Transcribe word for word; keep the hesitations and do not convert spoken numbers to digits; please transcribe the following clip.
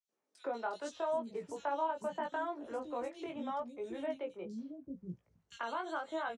Comme dans toute chose, il faut savoir à quoi s'attendre lorsqu'on expérimente une nouvelle technique. Avant de rentrer en